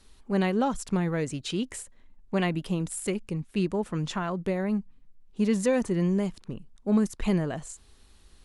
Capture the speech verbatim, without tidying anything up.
When I lost my rosy cheeks, when I became sick and feeble from childbearing, he deserted and left me, almost penniless.